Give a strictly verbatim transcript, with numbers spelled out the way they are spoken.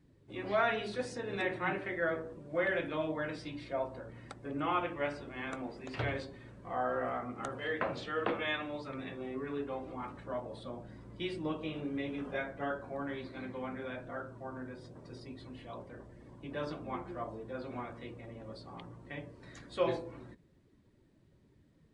Yeah, well, he's just sitting there trying to figure out where to go, where to seek shelter. They're not aggressive animals. These guys are um, are very conservative animals, and, and they really don't want trouble. So he's looking maybe that dark corner. He's going to go under that dark corner to, to seek some shelter. He doesn't want trouble. He doesn't want to take any of us on. Okay, so.